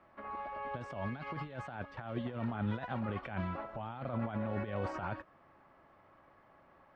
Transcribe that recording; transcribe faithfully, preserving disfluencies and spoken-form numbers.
และสองนักวิทยาศาสตร์ชาวเยอรมันและอเมริกันคว้ารางวัลโนเบลสาขา